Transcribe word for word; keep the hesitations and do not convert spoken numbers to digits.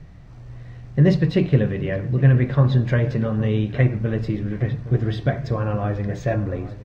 In this particular video, we're going to be concentrating on the capabilities with respect to analysing assemblies.